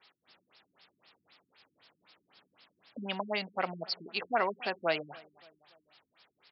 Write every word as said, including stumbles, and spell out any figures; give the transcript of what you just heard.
Принимаю информацию, и хорошая твоя.